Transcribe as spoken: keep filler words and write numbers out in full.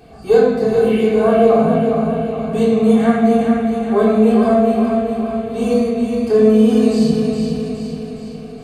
يبتدئ العبادة بالنعم والنقم لتمييز